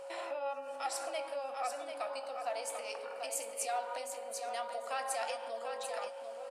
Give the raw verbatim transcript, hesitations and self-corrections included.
Aș spune că avem un capitol care este esențial pentru, cum spuneam, vocația etnologică